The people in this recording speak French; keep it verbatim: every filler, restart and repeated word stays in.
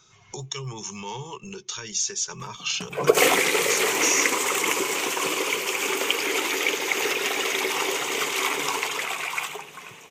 Aucun mouvement ne trahissait sa marche.